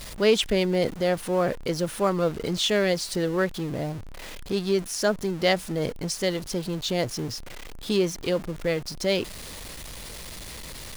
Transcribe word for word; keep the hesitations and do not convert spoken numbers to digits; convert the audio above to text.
Wage payment, therefore, is a form of insurance to the working man. He gets something definite instead of taking chances he is ill prepared to take.